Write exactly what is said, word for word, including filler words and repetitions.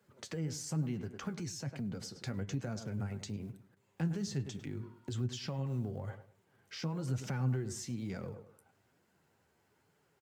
Today is Sunday, the twenty-second of September two thousand nineteen, and this interview is with Sean Moore. Sean is the founder and C E O